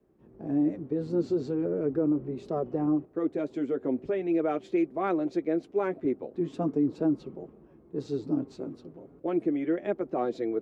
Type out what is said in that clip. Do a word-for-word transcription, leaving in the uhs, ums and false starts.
Uh, businesses are, are going to be stopped down. Protesters are complaining about state violence against black people. Do something sensible. This is not sensible. One commuter empathizing with